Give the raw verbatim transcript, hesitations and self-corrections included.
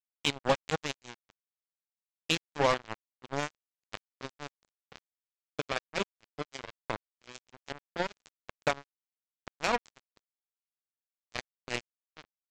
in whatever it is. If you are an entrepreneur, but like I told you, you can force some else.